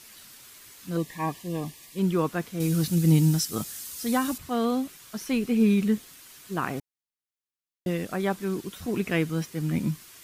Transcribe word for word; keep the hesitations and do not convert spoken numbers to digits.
noget kaffe og en jordbærkage hos en veninde osv. Så jeg har prøvet at se det hele live. Øh, og jeg blev utrolig grebet af stemningen.